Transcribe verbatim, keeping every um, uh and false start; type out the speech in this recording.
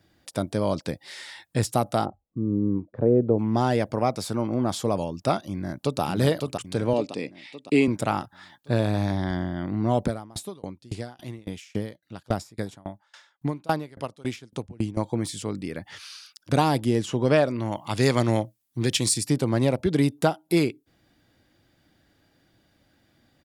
tante volte, è stata mh, credo mai approvata se non una sola volta in totale, totale tutte le volte totale, totale, entra eh, un'opera mastodontica e ne esce la classica, diciamo, montagna che partorisce il topolino, come si suol dire. Draghi e il suo governo avevano invece insistito in maniera più dritta e